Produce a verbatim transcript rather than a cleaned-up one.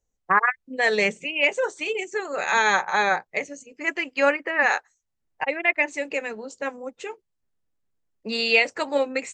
Ándale, sí, eso sí, eso, ah, ah, eso sí. Fíjate que ahorita hay una canción que me gusta mucho y es como un mix